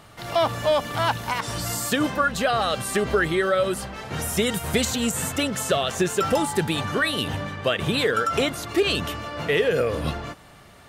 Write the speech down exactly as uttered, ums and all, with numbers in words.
Super job, superheroes! Sid Fishy's stink sauce is supposed to be green, but here it's pink. Ew.